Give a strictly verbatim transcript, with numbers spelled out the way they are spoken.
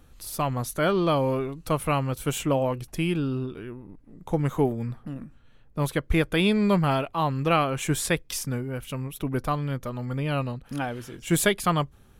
sammanställa och ta fram ett förslag till kommission. Mm. De ska peta in de här andra tjugosex nu eftersom Storbritannien inte har nominerat någon. Nej, precis. tjugosex andra